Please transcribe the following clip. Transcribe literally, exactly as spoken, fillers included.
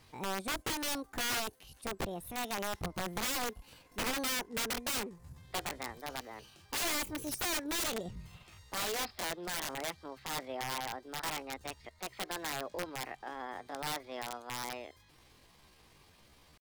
županom kojeg ću prije svega lijepo pozdraviti. Bruno, dobar dan. Dobar dan, dobar dan. Evo, smo se što odmorili? Pa još se odmaramo, još smo u fazi ovaj, odmaranja, tek, tek sad onaj umor uh, dolazi ovaj...